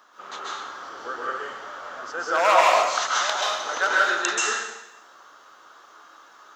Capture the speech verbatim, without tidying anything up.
Working. This is off. I got ready to